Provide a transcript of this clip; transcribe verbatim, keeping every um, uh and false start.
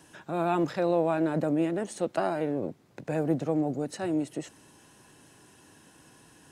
ამ ხელოვან ადამიანებს ცოტა ბევრი დრო მოგვეცა იმისთვის